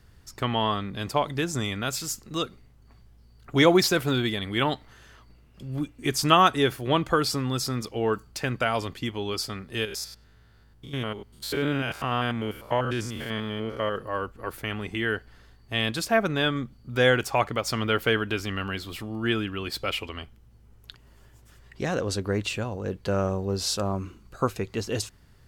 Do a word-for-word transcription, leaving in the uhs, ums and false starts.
come on and talk Disney. And that's just, look, we always said from the beginning, we don't, we, it's not if one person listens or ten thousand people listen. It's, you know, spending that time with our Disney family, our, our, our family here, and just having them there to talk about some of their favorite Disney memories was really, really special to me. Yeah, that was a great show. It uh, was um, perfect. As, as